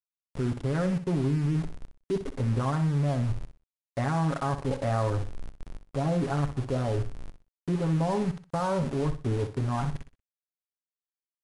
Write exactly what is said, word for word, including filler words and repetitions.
preparing for wounded, sick and dying men, hour after hour, day after day, through the long silent warfare of the night.